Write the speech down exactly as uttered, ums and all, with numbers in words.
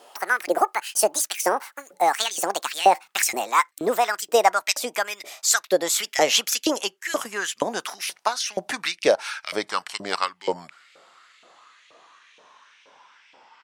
prenant tous les groupes, se dispersant, euh, réalisant des carrières personnelles. La nouvelle entité est d'abord perçue comme une sorte de suite à Gypsy King et curieusement ne trouve pas son public avec un premier album